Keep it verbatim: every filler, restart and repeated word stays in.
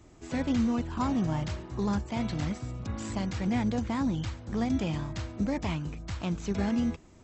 serving North Hollywood, Los Angeles, San Fernando Valley, Glendale, Burbank, and surrounding